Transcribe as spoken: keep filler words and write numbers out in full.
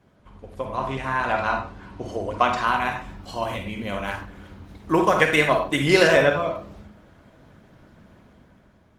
ผมส่งรอบที่ห้าแล้วครับโอ้โหตอนเช้านะพอเห็นอีเมลนะลุกก่อนจะเตรียมแบบอย่างนี้เลยแล้วก็